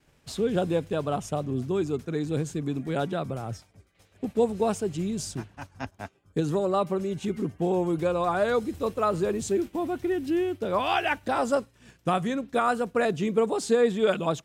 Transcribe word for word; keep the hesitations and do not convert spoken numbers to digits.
O senhor já deve ter abraçado uns dois ou três ou recebido um punhado de abraço. O povo gosta disso. Eles vão lá para mentir pro povo, e ah, eu que tô trazendo isso aí, o povo acredita. Olha a casa, tá vindo casa, predinho para vocês, viu? É nós